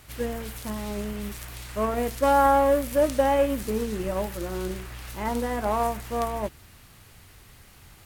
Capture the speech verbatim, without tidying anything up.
pain, for it was the baby Oberon, and that awful